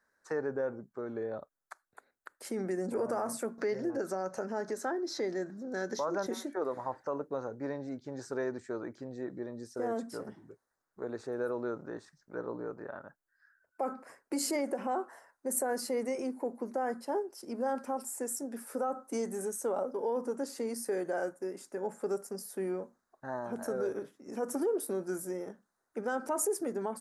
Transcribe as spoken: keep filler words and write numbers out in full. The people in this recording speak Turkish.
seyrederdik böyle ya. Kim birinci? O da az çok belli evet. de zaten. Herkes aynı şeyleri dinlerdi. Bazen çeşit... düşüyordu ama haftalık mesela. Birinci, ikinci sıraya düşüyordu. İkinci, birinci sıraya Gerçi. çıkıyordu gibi. Böyle şeyler oluyordu. Değişiklikler oluyordu yani. Bak bir şey daha. Mesela şeyde ilkokuldayken İbrahim Tatlıses'in bir Fırat diye dizisi vardı. Orada da şeyi söylerdi. İşte o Fırat'ın suyu. He, Hatırlıyor, evet. Hatırlıyor musun o diziyi? İbrahim Tatlıses miydi?